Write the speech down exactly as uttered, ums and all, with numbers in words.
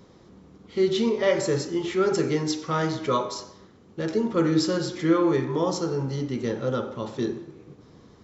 Hedging acts as insurance against price drops letting producers drill with more certainty they can earn a profit